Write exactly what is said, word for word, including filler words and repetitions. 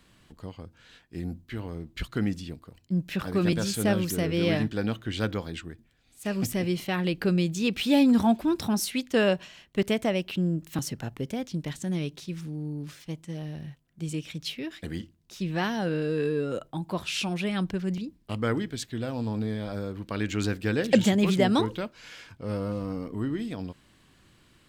Encore, et une pure, pure comédie encore. Une pure avec comédie, ça vous de, savez... de Wedding Planner que j'adorais jouer. Ça, vous savez faire les comédies. Et puis, il y a une rencontre ensuite, euh, peut-être avec une... Enfin, c'est pas peut-être, une personne avec qui vous faites euh, des écritures eh oui. qui va euh, encore changer un peu votre vie. Ah bah oui, parce que là, on en est... À, vous parlez de Joseph Gallet, je Bien suppose, évidemment. Euh, oui, oui, on...